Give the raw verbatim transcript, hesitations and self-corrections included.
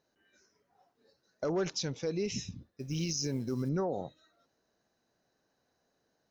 Awal d tanfalit d yizem d umennuɣ.